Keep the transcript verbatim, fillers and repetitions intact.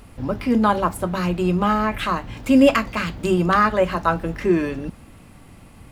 เมื่อคืนนอนหลับสบายดีมากค่ะที่นี่อากาศดีมากเลยค่ะตอนกลางคืน